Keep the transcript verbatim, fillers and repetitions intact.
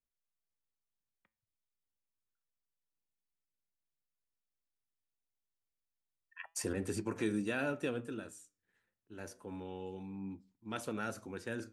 Excelente, sí, porque ya últimamente las, las como mm, más sonadas comerciales